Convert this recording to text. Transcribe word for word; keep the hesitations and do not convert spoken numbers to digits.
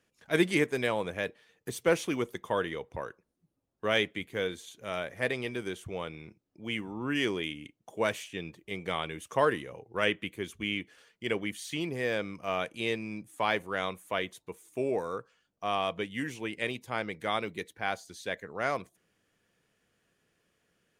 I think you hit the nail on the head, especially with the cardio part, right? Because uh, heading into this one, we really questioned Ngannou's cardio, right? Because we, you know, we've seen him uh, in five round fights before, uh, but usually anytime Ngannou gets past the second round,